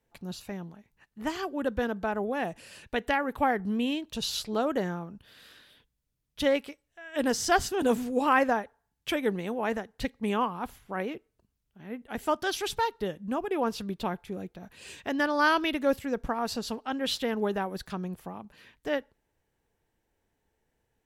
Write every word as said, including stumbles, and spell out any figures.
in this family. That would have been a better way. But that required me to slow down, take an assessment of why that triggered me, why that ticked me off, right? I, I felt disrespected. Nobody wants to be talked to like that. And then allow me to go through the process of understand where that was coming from. That